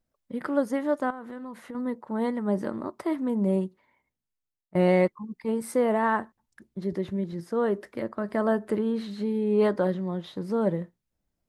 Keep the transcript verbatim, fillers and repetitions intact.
Inclusive, eu tava vendo um filme com ele, mas eu não terminei. É Com Quem Será, de dois mil e dezoito, que é com aquela atriz de Edward Mãos de Tesoura.